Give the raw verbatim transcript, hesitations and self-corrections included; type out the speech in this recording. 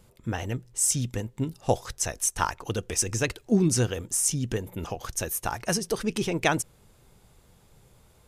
meinem siebenten Hochzeitstag oder besser gesagt unserem siebenten Hochzeitstag. Also ist doch wirklich ein ganz